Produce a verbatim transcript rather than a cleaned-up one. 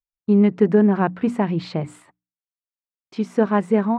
Il ne te donnera plus sa richesse. Tu seras errant